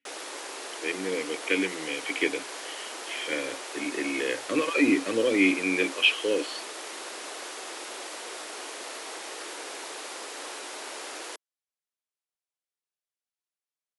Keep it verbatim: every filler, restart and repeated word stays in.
فاهمني؟ أنا باتكلّم في كده. فال ال أنا رأيي أنا رأيي إن الأشخاص